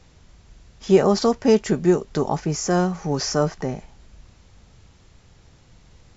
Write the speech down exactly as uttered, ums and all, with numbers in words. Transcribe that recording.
he also paid tribute to officers who served there